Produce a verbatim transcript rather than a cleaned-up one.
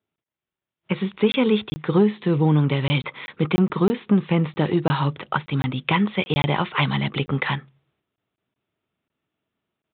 Es ist sicherlich die größte Wohnung der Welt, mit dem größten Fenster überhaupt, aus dem man die ganze Erde auf einmal erblicken kann.